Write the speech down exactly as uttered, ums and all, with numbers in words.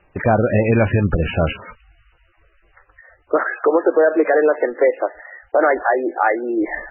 en las empresas? ¿Cómo se puede aplicar en las empresas? Bueno, hay, hay, hay